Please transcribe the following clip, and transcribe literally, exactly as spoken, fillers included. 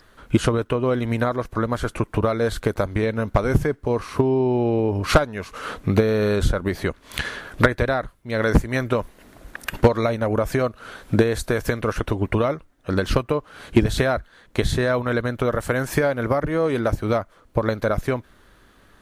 y sobre todo eliminar los problemas estructurales que también padece por sus años de servicio. Reiterar mi agradecimiento por la inauguración de este centro sociocultural, el del Soto, y desear que sea un elemento de referencia en el barrio y en la ciudad por la interacción